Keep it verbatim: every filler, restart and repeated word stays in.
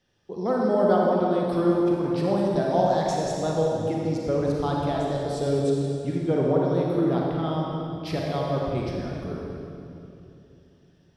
Learn more about Wonderland Crew. If you want to join that all-access level and get these bonus podcast episodes, you can go to wonderland crew dot com and check out our Patreon.